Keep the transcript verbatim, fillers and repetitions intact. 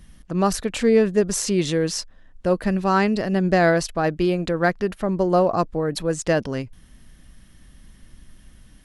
The musketry of the besiegers, though confined and embarrassed by being directed from below upwards, was deadly.